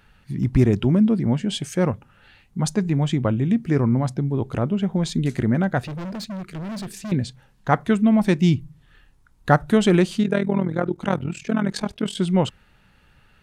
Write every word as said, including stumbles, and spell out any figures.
Υπηρετούμε το δημόσιο συμφέρον. Είμαστε δημόσιοι υπαλλήλοι, πληρωνόμαστε από το κράτος, έχουμε συγκεκριμένα καθήκοντα, συγκεκριμένες ευθύνες. Κάποιος νομοθετεί. Κάποιος ελέγχει τα οικονομικά του κράτους και είναι ανεξάρτητος θεσμός.